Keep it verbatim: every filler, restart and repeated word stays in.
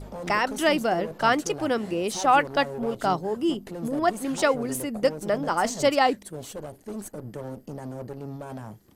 Cab driver ಕಾಂಚೀಪುರಂಗೆ short cut ಮೂಲಕ ಹೋಗಿ ಮೂವತ್ತು ನಿಮಿಷ ಉಳಿಸಿದ್ದಕ್ ನಂಗ್ ಆಶ್ಚರ್ಯ ಆಯ್ತು.